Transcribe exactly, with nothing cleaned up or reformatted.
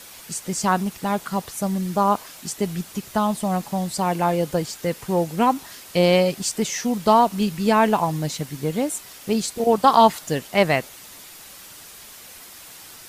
işte şenlikler kapsamında işte bittikten sonra konserler ya da işte program e, işte şurada bir, bir yerle anlaşabiliriz ve işte orada after, evet.